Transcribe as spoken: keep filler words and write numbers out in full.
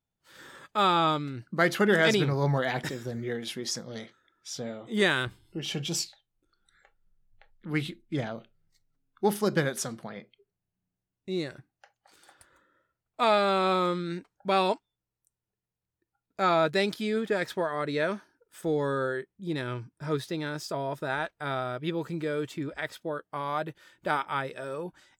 Um, My Twitter has any... been a little more active than yours recently, so yeah, we should just we yeah we'll flip it at some point. Yeah. Um. Well. Uh. Thank you to Export Audio for, you know, hosting us, all of that. Uh, people can go to export odd dot io